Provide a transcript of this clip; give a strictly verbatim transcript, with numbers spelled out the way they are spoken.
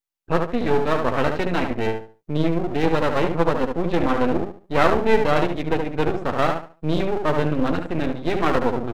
ಭಕ್ತಿ ಯೋಗ ಬಹಳ ಚೆನ್ನಾಗಿದೆ. ನೀವು ದೇವರ ವೈಭವದ ಪೂಜೆ ಮಾಡಲು ಯಾವುದೇ ದಾರಿ ಇಲ್ಲದಿದ್ದರೂ ಸಹ ನೀವು ಅದನ್ನು ಮನಸ್ಸಿನಲ್ಲಿಯೇ ಮಾಡಬಹುದು.